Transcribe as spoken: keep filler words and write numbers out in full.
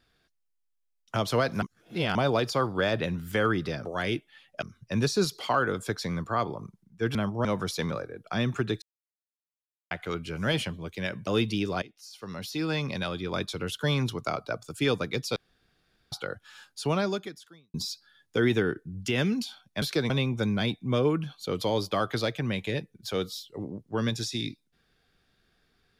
Um, so at night, yeah, my lights are red and very dim, right? Um, and this is part of fixing the problem. They're just, I'm running overstimulated. I am predicting macular degeneration from looking at L E D lights from our ceiling and L E D lights at our screens without depth of field. Like it's a disaster. So when I look at screens, they're either dimmed and I'm just getting running the night mode. So it's all as dark as I can make it. So it's, we're meant to see